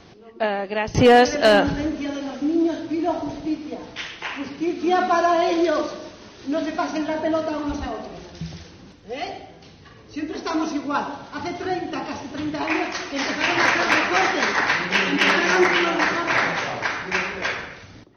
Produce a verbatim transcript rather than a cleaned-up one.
Uh, gracias. Uh... La inocencia de los niños, pido justicia. Justicia para ellos. No se pasen la pelota unos a otros. ¿Eh? Siempre estamos igual. Hace treinta, casi treinta años que empezaron a hacer recortes. Empezaron a hacer recortes.